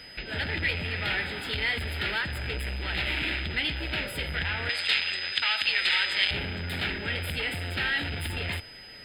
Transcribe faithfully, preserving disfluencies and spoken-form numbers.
Another great thing about Argentina is its relaxed pace of life. Many people will sit for hours drinking coffee or mate. When it's siesta time, it's siesta.